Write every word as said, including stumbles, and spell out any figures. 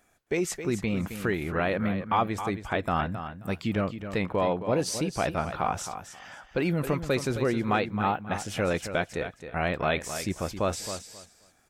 basically being free, right? I mean, obviously Python, like you don't think, well, what does CPython cost? But even from places where you might not necessarily expect it, right? Like C plus plus